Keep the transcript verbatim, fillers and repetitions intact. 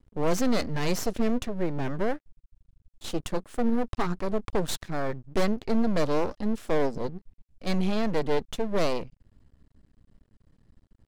Wasn't it nice of him to remember? She took from her pocket a postcard bent in the middle and folded, and handed it to Ray.